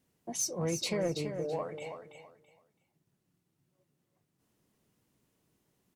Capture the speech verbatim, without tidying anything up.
or a charity ward.